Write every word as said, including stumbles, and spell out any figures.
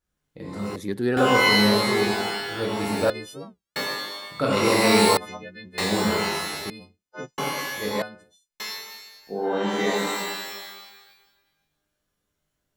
Entonces, si yo tuviera la oportunidad de rectificar eso, cambiaría el negocio de uno, desde antes. O entiendo.